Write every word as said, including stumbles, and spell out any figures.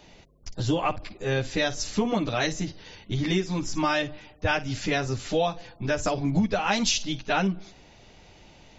So ab äh, Vers fünfunddreißig, ich lese uns mal da die Verse vor und das ist auch ein guter Einstieg dann.